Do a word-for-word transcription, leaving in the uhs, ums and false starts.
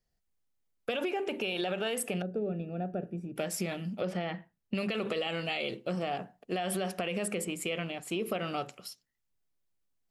Pero fíjate que la verdad es que no tuvo ninguna participación, o sea, nunca lo pelaron a él, o sea, las, las parejas que se hicieron y así fueron otros.